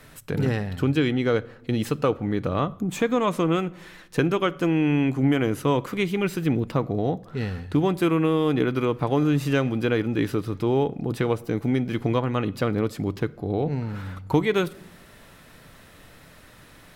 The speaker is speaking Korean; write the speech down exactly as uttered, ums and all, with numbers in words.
때는 예. 존재 의미가 있었다고 봅니다. 최근 와서는 젠더 갈등 국면에서 크게 힘을 쓰지 못하고 예. 두 번째로는 예를 들어 박원순 시장 문제나 이런 데 있어서도 뭐 제가 봤을 때는 국민들이 공감할 만한 입장을 내놓지 못했고 음. 거기에 더